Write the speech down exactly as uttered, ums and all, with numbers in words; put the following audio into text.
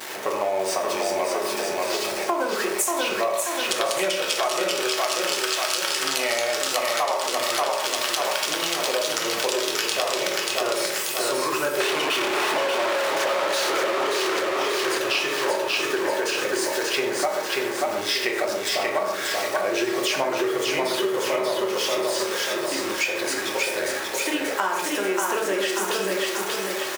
pewną samą trzeba zmieszać papier, żeby papier, żeby papier nie zamykała, zamykała, zamykała. A teraz możemy podejść do ściany. Są różne techniki. Można uważać szybko, szybko, też cienka, cienka, ścieka z ścieka. A jeżeli otrzymamy, jeżeli otrzymamy, to trzeba i przekaz, przekaz. Street art to jest rodzaj sztuki.